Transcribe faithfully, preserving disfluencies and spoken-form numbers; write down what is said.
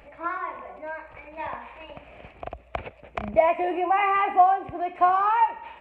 car, but not enough. Dad, can you get my headphones for the car?